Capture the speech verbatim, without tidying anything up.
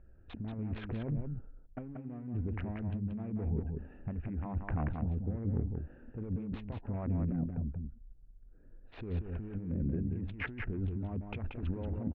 Smelly scrub, only known to the tribes in the neighbourhood, and a few half-castes like Warrigal that have been stock riding about them. Sir Ferdinand and his troopers might just as well hunt